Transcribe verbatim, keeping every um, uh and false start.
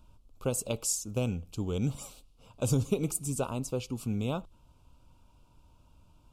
Press X then to win. Also wenigstens diese ein, zwei Stufen mehr.